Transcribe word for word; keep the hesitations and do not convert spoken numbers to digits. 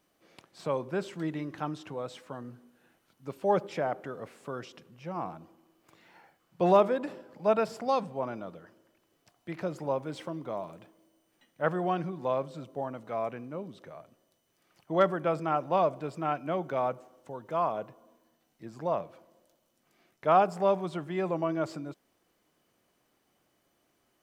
So this reading comes to us from the fourth chapter of First John. Beloved, let us love one another, because love is from God. Everyone who loves is born of God and knows God. Whoever does not love does not know God, for God is love. God's love was revealed among us in this